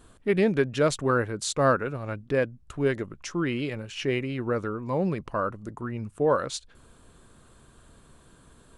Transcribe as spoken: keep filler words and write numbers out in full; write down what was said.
It ended just where it had started, on a dead twig of a tree in a shady, rather lonely part of the green forest.